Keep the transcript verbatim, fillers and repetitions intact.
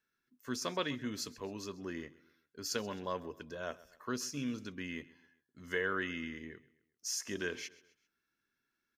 For somebody who supposedly is so in love with death, Chris seems to be very skittish